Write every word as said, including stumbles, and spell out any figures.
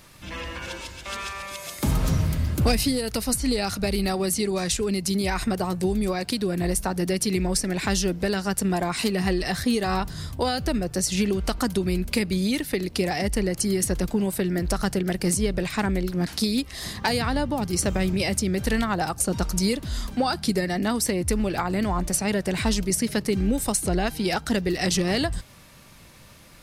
وفي تفاصيل أخبارنا، وزير الشؤون الدينية أحمد عظوم يؤكد أن الاستعدادات لموسم الحج بلغت مراحلها الأخيرة، وتم تسجيل تقدم كبير في القراءات التي ستكون في المنطقة المركزية بالحرم المكي، أي على بعد سبعمائة متر على أقصى تقدير، مؤكدا أنه سيتم الإعلان عن تسعيرة الحج بصفة مفصلة في أقرب الأجال.